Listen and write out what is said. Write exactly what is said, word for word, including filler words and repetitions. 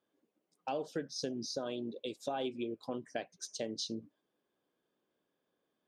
Alfredsson signed a five-year contract extension.